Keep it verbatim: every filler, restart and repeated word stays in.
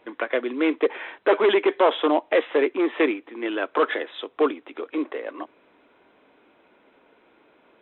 implacabilmente da quelli che possono essere inseriti nel processo politico interno.